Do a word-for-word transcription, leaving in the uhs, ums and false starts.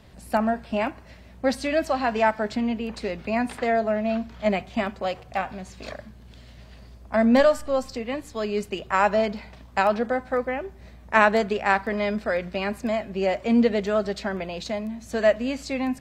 summer camp, where students will have the opportunity to advance their learning in a camp-like atmosphere. Our middle school students will use the AVID algebra program, AVID the acronym for Advancement via Individual Determination, so that these students